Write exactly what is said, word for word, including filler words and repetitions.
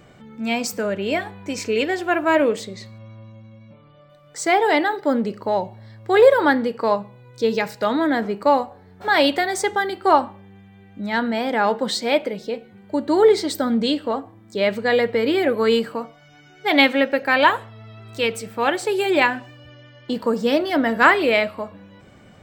Μια ιστορία της Λίδας Βαρβαρούσης. Ξέρω έναν ποντικό, πολύ ρομαντικό και γι' αυτό μοναδικό, μα ήτανε σε πανικό. Μια μέρα όπως έτρεχε, κουτούλησε στον τοίχο και έβγαλε περίεργο ήχο. Δεν έβλεπε καλά και έτσι φόρεσε γυαλιά. Οικογένεια μεγάλη έχω